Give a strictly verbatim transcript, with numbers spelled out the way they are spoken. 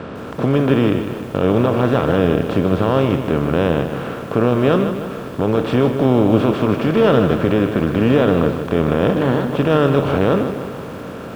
국민들이 용납하지 않을 지금 상황이기 때문에, 그러면 뭔가 지역구 의석수를 줄여야 하는데, 비례대표를 늘려야 하는 것 때문에 네. 줄여야 하는데 과연